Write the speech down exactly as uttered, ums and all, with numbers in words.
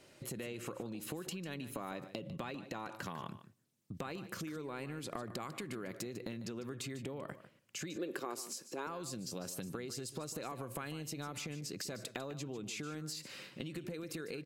today for only fourteen ninety-five at Byte dot com. Byte clear aligners are doctor-directed and delivered to your door. Treatment costs thousands less than braces, plus they offer financing options, accept eligible insurance, and you could pay with your